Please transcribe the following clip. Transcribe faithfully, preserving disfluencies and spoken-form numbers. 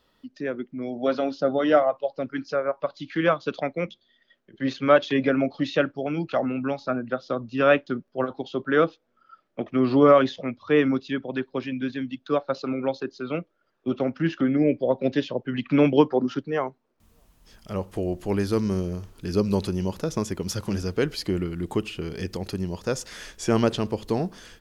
avec nos voisins au Savoyard apporte un peu une saveur particulière à cette rencontre. Et puis ce match est également crucial pour nous car Mont-Blanc c'est un adversaire direct pour la course au play-off. Donc nos joueurs ils seront prêts et motivés pour décrocher une deuxième victoire face à Mont-Blanc cette saison. D'autant plus que nous on pourra compter sur un public nombreux pour nous soutenir. Alors pour, pour les hommes euh, les hommes d'Anthony Mortas, hein, c'est comme ça qu'on les appelle puisque le, le coach est Anthony Mortas, c'est un match important.